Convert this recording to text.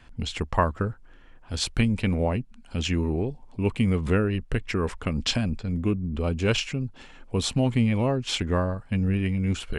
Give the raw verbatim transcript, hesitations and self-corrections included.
Mister Parker, as pink and white as usual, looking the very picture of content and good digestion, was smoking a large cigar and reading a newspaper.